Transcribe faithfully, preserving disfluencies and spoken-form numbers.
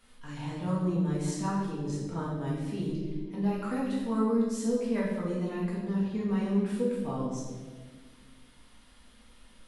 I had only my stockings upon my feet, and I crept forward so carefully that I could not hear my own footfalls.